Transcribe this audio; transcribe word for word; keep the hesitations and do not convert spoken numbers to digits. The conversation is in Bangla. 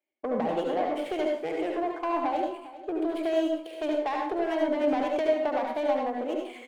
এবং বাইরে গেলে অবশ্যই রেস্টুরেন্টের খাবার খাওয়া হয়, কিন্তু সেই সে তার তুলনায় যদি আমি বাড়িতে বা বাসায় রান্না করি